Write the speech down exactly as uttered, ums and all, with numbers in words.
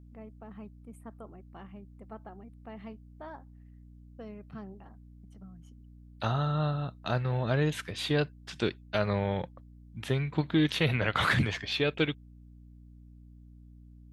がいっぱい入って、砂糖もいっぱい入って、バターもいっぱい入った、そういうパンが一番美味しい。ああ、あの、あれですか、シア、ちょっと、あの、全国チェーンなのかわかんないですけど、シアトル